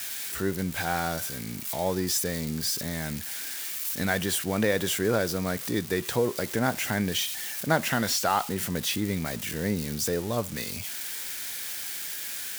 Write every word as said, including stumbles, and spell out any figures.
proven path and all these things. And and I just one day I just realized, I'm like, dude, they told like they're not trying to sh- they're not trying to stop me from achieving my dreams. They love me.